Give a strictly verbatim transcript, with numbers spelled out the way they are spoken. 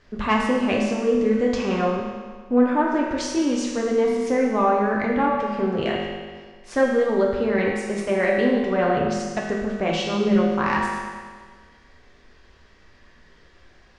Passing hastily through the town, one hardly perceives where the necessary lawyer and doctor can live, so little appearance is there of any dwellings of the professional middle class.